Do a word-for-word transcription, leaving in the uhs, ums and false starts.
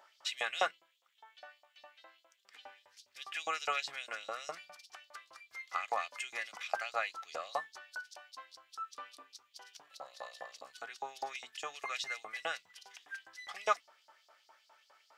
치면은 이쪽으로 들어가시면은 바로 앞쪽에는 바다가 있고요. 어, 그리고 이쪽으로 가시다 보면은 풍력